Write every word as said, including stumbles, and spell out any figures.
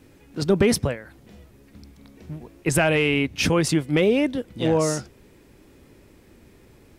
There's no bass player. Is that a choice you've made? Yes. Or